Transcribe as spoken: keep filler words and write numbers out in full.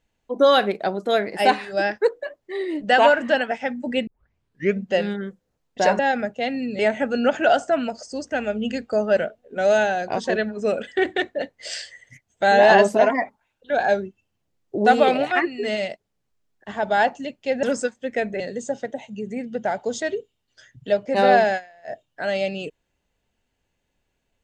ابو طارق، ابو طارق صح. ايوه، ده برضه صح. انا بحبه جدا جدا. امم. مش صح. قادرة مكان يعني احنا بنروح له اصلا مخصوص لما بنيجي القاهرة، اللي هو كشري اه. ابو زار. لا فلا هو الصراحة صراحة. حلو قوي. طب عموما وعارفة. هبعتلك كده صفر كده لسه فاتح جديد بتاع كشري، لو كده اه. انا يعني